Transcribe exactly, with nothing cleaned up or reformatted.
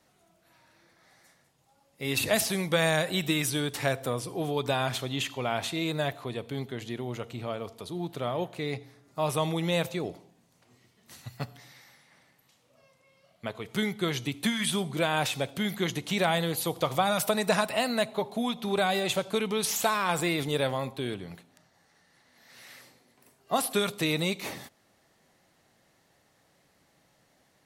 És eszünkbe idéződhet az óvodás vagy iskolás ének, hogy a pünkösdi rózsa kihajlott az útra, oké, okay, az amúgy miért jó? Meg hogy pünkösdi tűzugrás, meg pünkösdi királynőt szoktak választani, de hát ennek a kultúrája is meg körülbelül száz évnyire van tőlünk. Az történik,